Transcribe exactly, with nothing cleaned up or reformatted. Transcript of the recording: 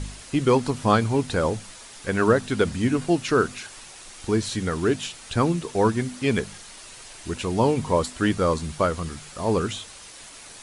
He built a fine hotel and erected a beautiful church, placing a rich toned organ in it, which alone cost three thousand five hundred dollars.